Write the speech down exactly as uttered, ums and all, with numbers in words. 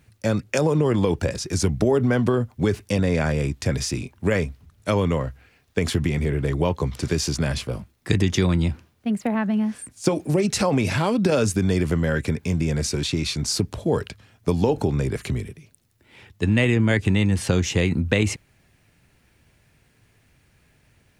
And Eleanor Lopez is a board member with N A I A Tennessee. Ray, Eleanor, thanks for being here today. Welcome to This is Nashville. Good to join you. Thanks for having us. So, Ray, tell me, how does the Native American Indian Association support the local Native community? The Native American Indian Association basically